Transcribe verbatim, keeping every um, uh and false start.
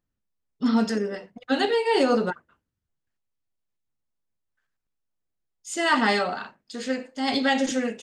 啊，对对对，你们那边应该也有的吧？现在还有啊，就是但一般就是